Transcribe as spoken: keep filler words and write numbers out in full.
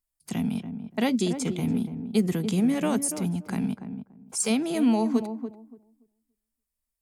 родителями и другими родственниками. Семьи могут